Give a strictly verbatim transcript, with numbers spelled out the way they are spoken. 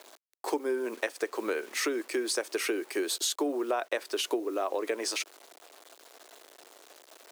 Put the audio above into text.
kommun efter kommun, sjukhus efter sjukhus, skola efter skola, organisation